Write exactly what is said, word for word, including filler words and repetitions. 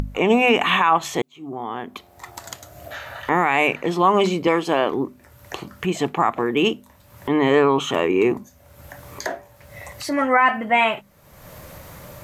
any house that you want. Alright, as long as you, there's a piece of property, and it'll show you. Someone robbed the bank.